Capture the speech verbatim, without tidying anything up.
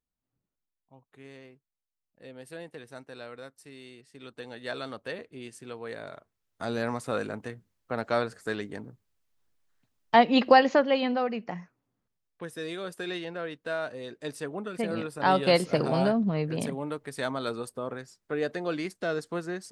Ok. Eh, me suena interesante, la verdad sí, sí lo tengo, ya lo anoté y sí lo voy a, a leer más adelante, cuando acabe los que estoy leyendo. Ah, ¿y cuál estás leyendo ahorita? Pues te digo, estoy leyendo ahorita el, el segundo del Señor de Señor. los Ah, ok, el Anillos, segundo, ajá, muy el bien. segundo que se llama Las Dos Torres, pero ya tengo lista después de eso.